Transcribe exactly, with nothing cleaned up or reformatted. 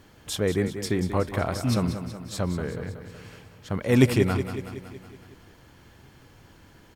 svagt ind til en podcast, som, som, øh, som alle kender.